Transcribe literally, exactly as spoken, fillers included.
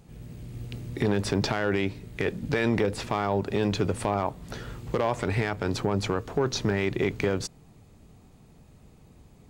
in its entirety. It then gets filed into the file. What often happens once a report's made, it gives